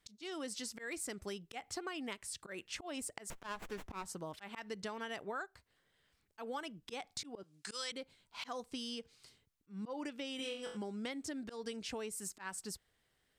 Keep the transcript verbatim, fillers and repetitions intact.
to do is just very simply get to my next great choice as fast as possible. If I had the donut at work, I want to get to a good, healthy, motivating, momentum building choice as fast as